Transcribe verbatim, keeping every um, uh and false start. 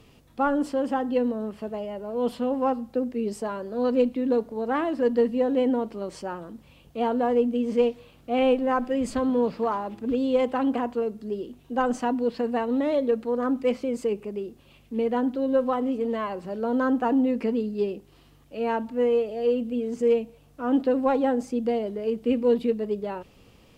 pense à Dieu, mon frère, recevoir tout puissant. Aurais-tu le courage de violer notre sang? Et alors il disait, et il a pris son mouchoir, plié en quatre plis, dans sa bouche vermeille pour empêcher ses cris. Mais dans tout le voisinage, l'on a entendu crier. Et après, il disait, en te voyant si belle, et tes beaux yeux brillants.